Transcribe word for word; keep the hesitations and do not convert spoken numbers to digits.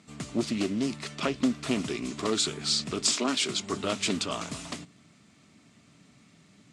with a unique patent pending process that slashes production time.